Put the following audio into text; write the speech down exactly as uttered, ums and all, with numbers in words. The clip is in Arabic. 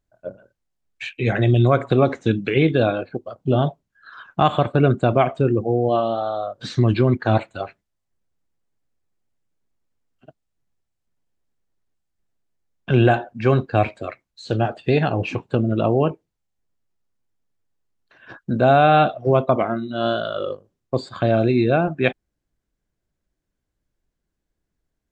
يعني من وقت لوقت بعيد اشوف افلام. اخر فيلم تابعته اللي هو اسمه جون كارتر. لا، جون كارتر سمعت فيه او شفته من الاول. ده هو طبعا آه، قصة خيالية.